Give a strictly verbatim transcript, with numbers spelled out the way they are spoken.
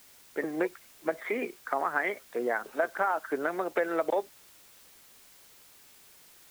เป็นนึกบัญชีเข้ามาให้ตัวอย่างราคาขึ้นแล้วมันก็เป็นระบบ